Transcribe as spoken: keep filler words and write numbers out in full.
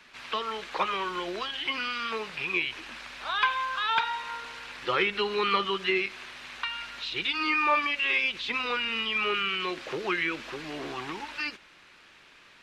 たるかの老人の義芸大道などで塵にまみれ一文二文の効力を売るべき